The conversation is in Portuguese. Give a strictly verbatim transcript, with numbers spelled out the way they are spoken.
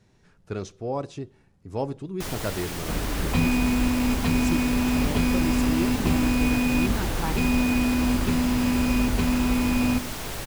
transporte, envolve tudo isso na cadeia de manutenção.